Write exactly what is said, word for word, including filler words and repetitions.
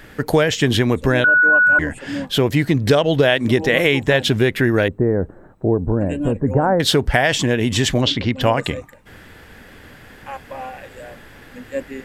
questions in with Brent here. So if you can double that and get to eight, that's a victory right there for Brent. But the guy is so passionate, he just wants to keep talking. Apa yang menjadi